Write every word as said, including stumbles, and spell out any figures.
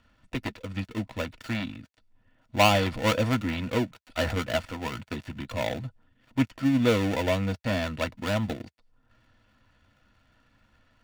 thicket of these oak-like trees. Live or evergreen oaks, I heard afterwards they should be called, which grew low along the sand like brambles.